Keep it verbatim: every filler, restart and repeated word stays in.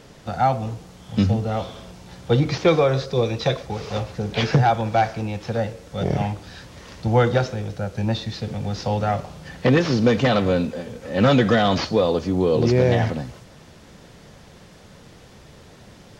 an album mm-hmm. sold out. But you can still go to the stores and check for it, though, because they should have them back in here today. But yeah. um, the word yesterday was that the initial shipment was sold out. And this has been kind of an, an underground swell, if you will, that's yeah. been happening.